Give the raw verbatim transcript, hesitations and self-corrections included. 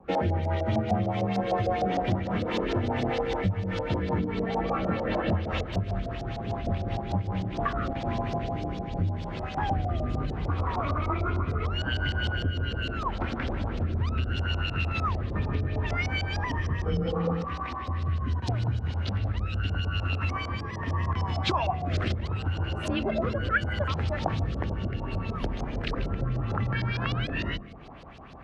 See what all the facts are.